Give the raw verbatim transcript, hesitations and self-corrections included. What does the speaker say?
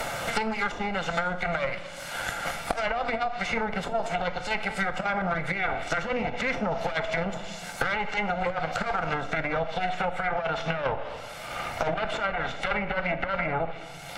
The thing that you're seeing is American-made. All right, on behalf of Machinery Consultants, we'd like to thank you for your time and review. If there's any additional questions or anything that we haven't covered in this video, please feel free to let us know. Our website is w w w